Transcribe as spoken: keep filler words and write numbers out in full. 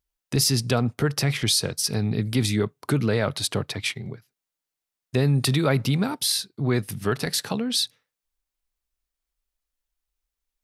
This is done per texture sets, and it gives you a good layout to start texturing with. Then to do I D maps with vertex colors,